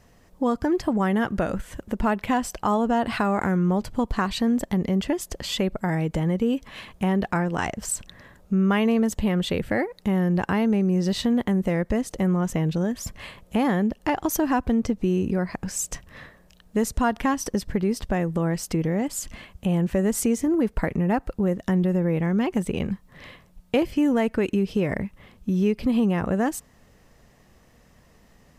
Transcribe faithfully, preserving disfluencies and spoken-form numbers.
Welcome to Why Not Both, the podcast all about how our multiple passions and interests shape our identity and our lives. My name is Pam Schaefer, and I am a musician and therapist in Los Angeles, and I also happen to be your host. This podcast is produced by Laura Studeris, and for this season, we've partnered up with Under the Radar magazine. If you like what you hear, you can hang out with us